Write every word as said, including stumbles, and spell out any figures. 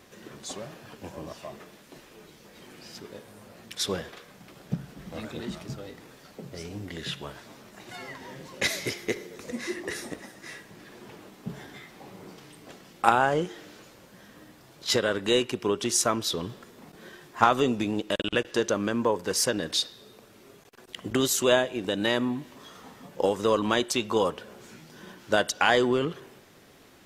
Swear or Olafa? Swear. Swear. English Kiswahili. The English one. I, Cherargei Kiprotich Samson, having been elected a member of the Senate, do swear in the name of the Almighty God that I will